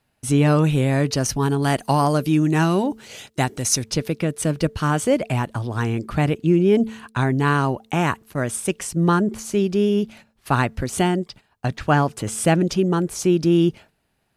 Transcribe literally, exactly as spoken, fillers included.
Zio here. Just want to let all of you know that the certificates of deposit at Alliant Credit Union are now at, for a six-month C D, five percent, a twelve to seventeen-month C D,